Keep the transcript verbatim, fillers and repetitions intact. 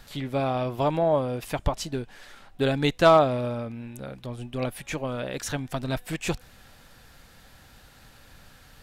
qu'il va vraiment euh, faire partie de, de la méta euh, dans, une, dans la future euh, extrême, enfin dans la future